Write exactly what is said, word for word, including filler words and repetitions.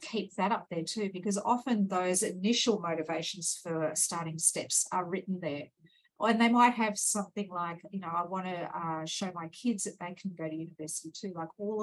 keep that up there too, because often those initial motivations for starting steps are written there. And they might have something like, you know, I want to uh, show my kids that they can go to university too, like all